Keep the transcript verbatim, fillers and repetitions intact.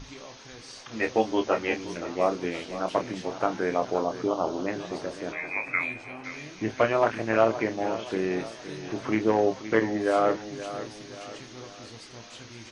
Me pongo también en el lugar de una parte importante de la población abulense que hacía y española en general, que hemos eh, sufrido pérdidas